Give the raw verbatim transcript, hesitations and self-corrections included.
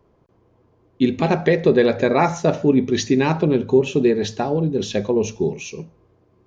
Il parapetto della terrazza fu ripristinato nel corso dei restauri del secolo scorso.